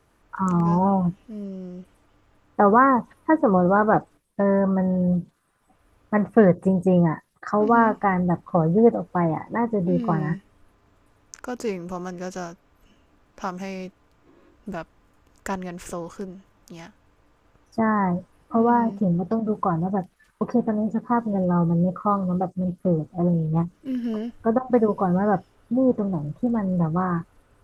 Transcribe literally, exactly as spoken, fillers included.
อ๋อนะอืมแต่ว่าถ้าสมมติว่าแบบเออมันมันฝืดจริงๆอ่ะเขาว่าการแบบขอยืดออกไปอ่ะน่าจะดีอืมกว่านะก็จริงเพราะมันก็จะทำให้แบบการเงินโฟลว์ขึ้นเนี่ยใช่เพราะว่าถึงก็ต้องดูก่อนว่าแบบโอเคตอนนี้สภาพเงินเรามันไม่คล่องมันแบบมันฝืดอะไรอย่างเงี้ยอือหือก็ต้องไปดูก่อนว่าแบบหนี้ตรงไหนที่มันแบบว่า